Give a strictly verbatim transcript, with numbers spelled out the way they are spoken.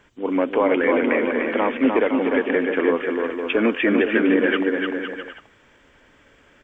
următoarele elemente. Transmiterea competențelor ce nu țin de femeirescu.